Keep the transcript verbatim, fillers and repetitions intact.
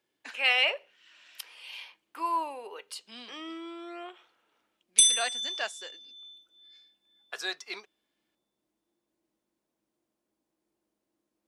Okay. Gut. Hm. Mm. Wie viele Leute sind das denn? Also im